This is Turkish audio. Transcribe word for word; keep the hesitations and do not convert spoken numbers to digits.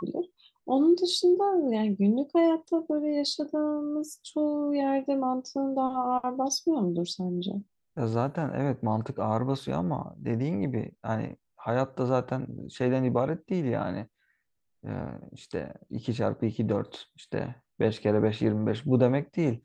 yapabilir. Onun dışında yani günlük hayatta böyle yaşadığımız çoğu yerde mantığın daha ağır basmıyor mudur sence? Ya zaten evet, mantık ağır basıyor ama dediğin gibi hani hayatta zaten şeyden ibaret değil yani. Ee, işte iki çarpı iki dört, işte beş kere beş yirmi beş, bu demek değil.